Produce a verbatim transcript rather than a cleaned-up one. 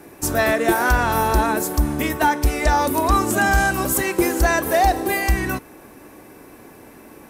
Férias, e daqui a alguns anos, se quiser ter filho,